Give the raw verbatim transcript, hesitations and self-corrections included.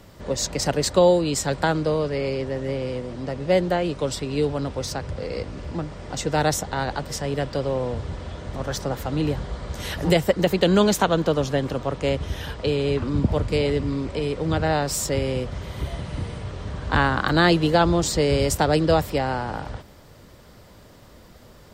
Pues que se arriscou e saltando de, de, de, da vivenda e conseguiu, bueno, pues, a, eh, bueno, axudar a, a que saíra todo o resto da familia. De, de feito, non estaban todos dentro porque eh, porque eh, unha das eh, a, a nai, digamos, eh, estaba indo hacia